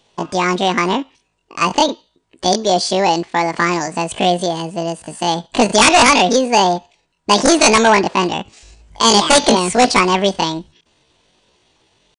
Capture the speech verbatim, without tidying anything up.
at DeAndre Hunter, I think they'd be a shoo-in for the finals, as crazy as it is to say. Because DeAndre Hunter, he's a, like, he's the number one defender. And if they can switch on everything,